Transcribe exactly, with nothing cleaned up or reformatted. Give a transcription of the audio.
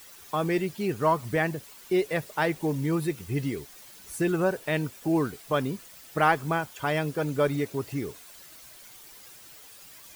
अमेरिकी rock band एएफआईको music video silver and cold पनि प्रागमा छायाङ्कन गरिएको थियो।